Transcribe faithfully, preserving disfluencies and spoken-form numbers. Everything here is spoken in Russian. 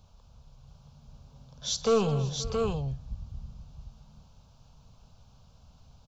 Штейн, Штейн.